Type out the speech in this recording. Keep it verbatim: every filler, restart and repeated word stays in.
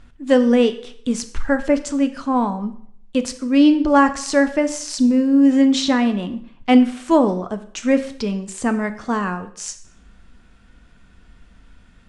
The lake is perfectly calm, its green-black surface smooth and shining and full of drifting summer clouds.